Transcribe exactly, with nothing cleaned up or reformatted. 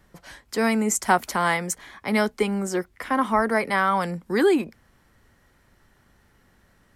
during these tough times. I know things are kind of hard right now and really